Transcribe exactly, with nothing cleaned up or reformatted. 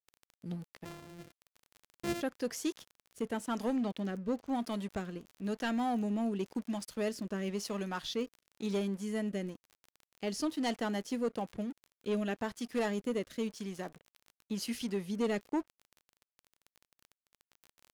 Donc, euh... le choc toxique, c'est un syndrome dont on a beaucoup entendu parler, notamment au moment où les coupes menstruelles sont arrivées sur le marché, il y a une dizaine d'années. Elles sont une alternative aux tampons et ont la particularité d'être réutilisables. Il suffit de vider la coupe